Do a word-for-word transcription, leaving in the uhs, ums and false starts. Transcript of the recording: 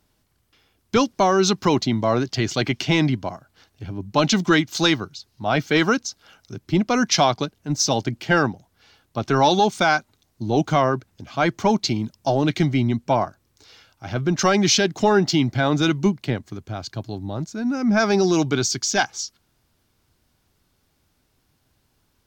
Built Bar is a protein bar that tastes like a candy bar. They have a bunch of great flavors. My favorites are the peanut butter chocolate and salted caramel. But they're all low fat, low carb, and high protein, all in a convenient bar. I have been trying to shed quarantine pounds at a boot camp for the past couple of months, and I'm having a little bit of success.